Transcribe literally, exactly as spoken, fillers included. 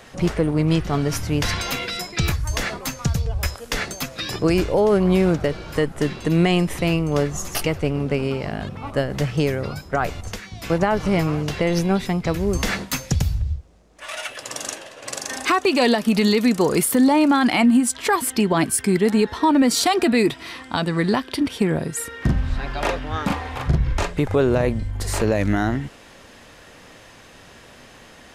People we meet on the street. We all knew that the, the, the main thing was getting the, uh, the, the hero right. Without him, there's no Shankabut. Happy-go-lucky delivery boy Suleiman and his trusty white scooter, the eponymous Shankabut, are the reluctant heroes. People liked Suleiman.